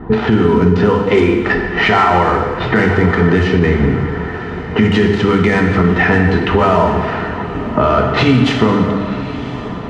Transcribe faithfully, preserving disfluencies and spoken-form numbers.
two until eight, shower, strength and conditioning. Jiu-jitsu again from ten to twelve. Uh, teach from